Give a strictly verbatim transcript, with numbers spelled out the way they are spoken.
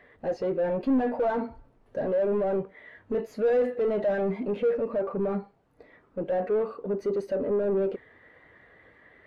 Also ich war im Kinderchor, dann irgendwann mit zwölf bin ich dann in den Kirchenchor gekommen und dadurch hat sich das dann immer mehr